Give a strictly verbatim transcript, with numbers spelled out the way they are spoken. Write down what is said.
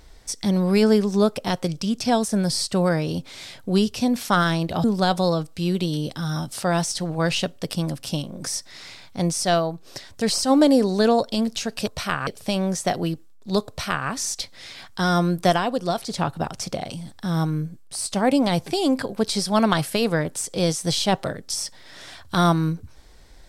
and really look at the details in the story, we can find a new level of beauty uh, for us to worship the King of Kings. And so there's so many little intricate things that we look past um, that I would love to talk about today. Um, starting, I think, which is one of my favorites, is the shepherds. Um,